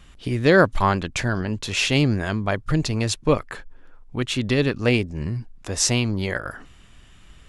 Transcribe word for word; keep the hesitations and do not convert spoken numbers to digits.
He thereupon determined to shame them by printing his book, which he did at Leyden the same year.